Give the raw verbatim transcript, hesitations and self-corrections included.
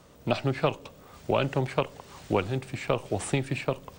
نحن شرق وأنتم شرق، والهند في الشرق والصين في الشرق.